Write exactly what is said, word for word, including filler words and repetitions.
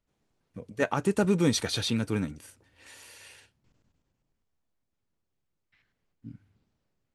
で、当てた部分しか写真が撮れないんです。